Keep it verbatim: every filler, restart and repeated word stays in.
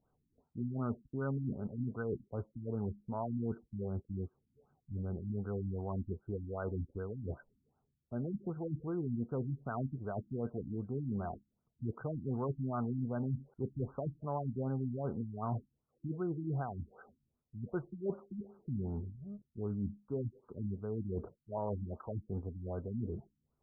You want to experiment and integrate by starting with small new experiences and then integrating the ones that feel right into your life. And this is worth reading because it sounds exactly like what you're doing now. You're currently working on reinventing your professional identity right now. You really have. Episode sixteen, where you disc and evaded all of my questions of your identity.